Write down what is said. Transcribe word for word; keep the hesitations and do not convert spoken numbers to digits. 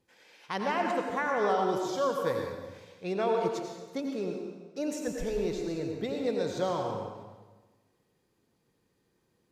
And that is the parallel with surfing. You know, it's thinking instantaneously and being in the zone.